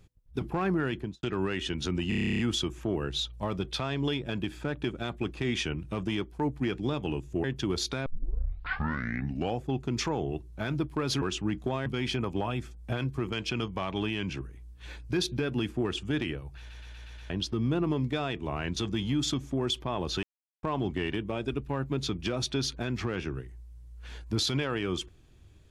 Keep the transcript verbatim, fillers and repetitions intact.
The primary considerations in the use of force are the timely and effective application of the appropriate level of force to establish lawful control and the preservation requirement of life and prevention of bodily injury. This deadly force video outlines the minimum guidelines of the use of force policy promulgated by the Departments of Justice and Treasury. The scenarios